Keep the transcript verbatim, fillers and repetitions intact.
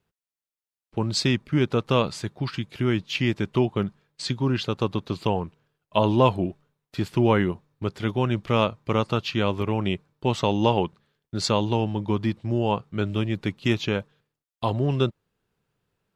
Po nëse i pyet ata se kush i krijoi qiejt e tokën, sigurisht ata do të thonë, Allahu, ti thuaju, më tregoni pra për ata që i adhuroni posa Allahut, nëse Allahu më godit mua me ndonjë të keqe, a mundën